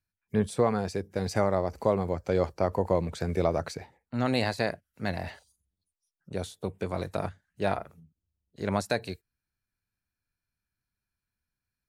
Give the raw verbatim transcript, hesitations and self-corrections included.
Nyt Suomeen sitten seuraavat kolme vuotta johtaa kokoomuksen tilataksi. No niinhän se menee, jos Stubbi valitaan. Ja ilman sitäkin